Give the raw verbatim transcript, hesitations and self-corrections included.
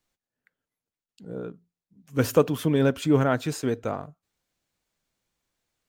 ve statusu nejlepšího hráče světa.